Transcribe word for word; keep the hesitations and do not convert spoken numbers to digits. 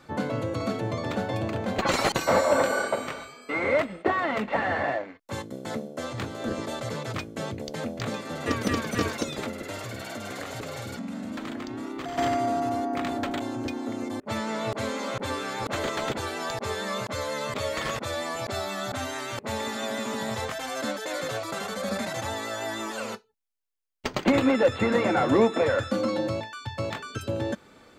It's dine time! Give me the chili and a root beer.